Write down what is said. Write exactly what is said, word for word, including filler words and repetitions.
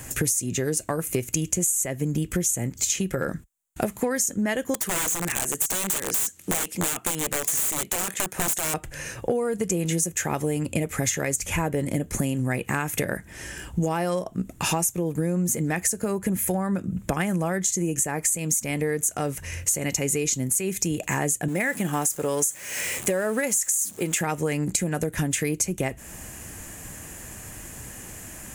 procedures are fifty to seventy percent cheaper. Of course, medical tourism has its dangers, like not being able to see a doctor post-op, or the dangers of traveling in a pressurized cabin in a plane right after. While hospital rooms in Mexico conform by and large to the exact same standards of sanitization and safety as American hospitals, there are risks in traveling to another country to get